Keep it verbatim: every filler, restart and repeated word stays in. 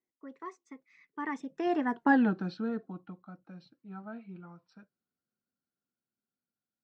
kuid vastsed parasiteerivad paljudes veeputukates ja vähilaadsed.